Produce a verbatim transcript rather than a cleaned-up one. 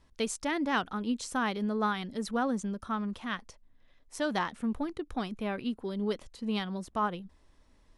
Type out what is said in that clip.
They stand out on each side in the lion as well as in the common cat, so that from point to point they are equal in width to the animal's body.